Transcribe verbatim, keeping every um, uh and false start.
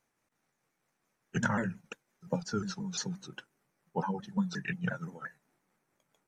In Ireland, the butter is all salted, while Howdy wins it in the other way.